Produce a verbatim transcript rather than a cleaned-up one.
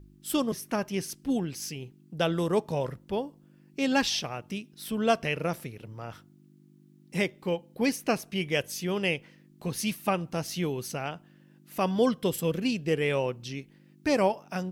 sono stati espulsi dal loro corpo e lasciati sulla terraferma. Ecco, questa spiegazione così fantasiosa fa molto sorridere oggi, però